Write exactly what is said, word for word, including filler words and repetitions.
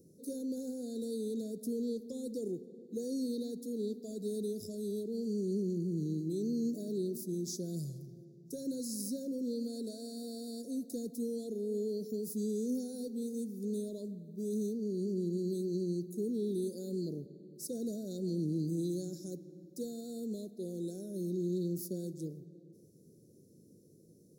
كما ليلة القدر ليلة القدر خير من ألف شهر تنزل الملائكة والروح فيها بإذن ربهم من كل أمر سلام هي حتى مطلع الفجر.